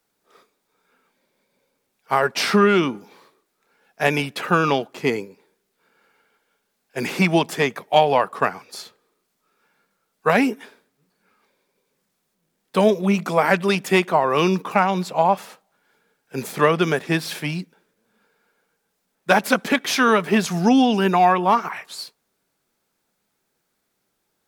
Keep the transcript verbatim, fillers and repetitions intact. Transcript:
our true and eternal King. And he will take all our crowns. Right? Don't we gladly take our own crowns off and throw them at his feet? That's a picture of his rule in our lives.